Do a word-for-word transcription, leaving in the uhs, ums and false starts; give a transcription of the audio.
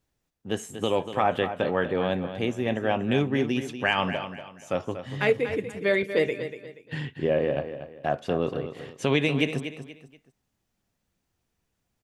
this, this little project, project that we're doing, doing the Paisley Underground new release roundup. So I think it's very fitting. Yeah, yeah, yeah, absolutely. So we didn't get to